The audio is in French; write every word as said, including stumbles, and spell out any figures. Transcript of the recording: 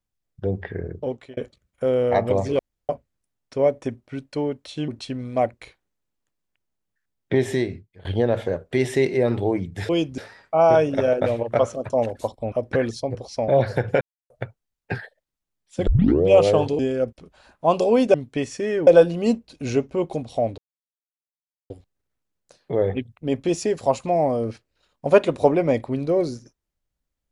Donc, euh, Ok. Euh, à toi. vas-y. Toi, t'es plutôt team ou team Mac? P C, rien à faire. P C et Android. Oui. Aïe, aïe, on va pas s'entendre par contre. Apple, cent pour cent. C'est bien, je suis Ouais. Android. et App- Android, un P C, à la limite, je peux comprendre. Mais, Ouais. mais P C, franchement, euh, en fait, le problème avec Windows,